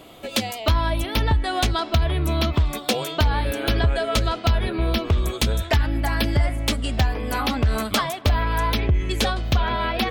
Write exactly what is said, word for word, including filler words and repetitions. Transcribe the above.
Yeah. Boy, you love the way my body move. Boy, you love the way my body move. Dan dan, let's boogie down now, now. My body is on fire.